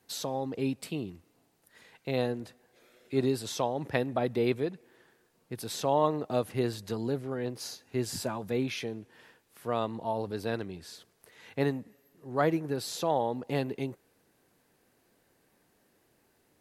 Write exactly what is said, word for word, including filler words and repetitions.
Psalm eighteen. And it is a psalm penned by David. It's a song of his deliverance, his salvation from all of his enemies. And in writing this psalm and in